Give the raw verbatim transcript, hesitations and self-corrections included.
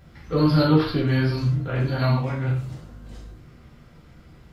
Irgendwo in der Luft gewesen, da hinter der Brücke.